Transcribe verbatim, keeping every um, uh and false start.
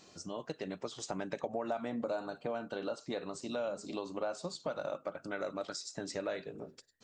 ¿no? Que tiene pues justamente como la membrana que va entre las piernas y las y los brazos para, para generar más resistencia al aire, ¿no?